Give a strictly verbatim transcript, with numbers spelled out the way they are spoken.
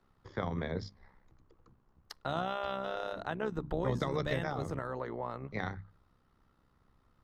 film is. Uh, I know The Boys well, in the Band was an early one. Yeah.